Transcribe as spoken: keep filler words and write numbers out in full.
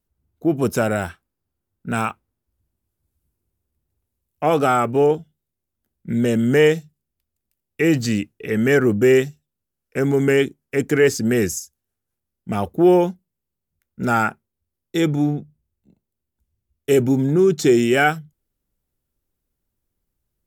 kwupụtara na ọ ga-abụ mmemme eji emerube emume ekeresimesi ma kwuo na ebu ebumnuche ya